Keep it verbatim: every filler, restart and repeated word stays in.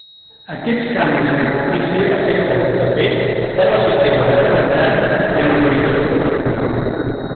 Aquests canvis en el judici afecten també tot el sistema de seguretat i el monitor.